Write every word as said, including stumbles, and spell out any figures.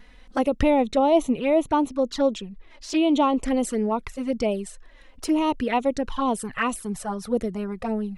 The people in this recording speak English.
Like a pair of joyous and irresponsible children, she and John Tennyson walked through the days, too happy ever to pause and ask themselves whither they were going.